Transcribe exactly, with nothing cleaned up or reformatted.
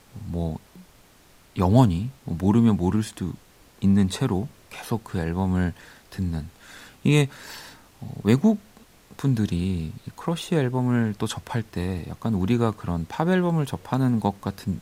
뭐 영원히 모르면 모를 수도 있는 채로 계속 그 앨범을 듣는, 이게 어, 외국 분들이 크러쉬 앨범을 또 접할 때 약간 우리가 그런 팝 앨범을 접하는 것 같은